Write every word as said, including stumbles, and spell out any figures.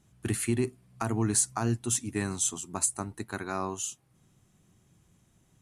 Prefiere árboles altos y densos, bastante cargados.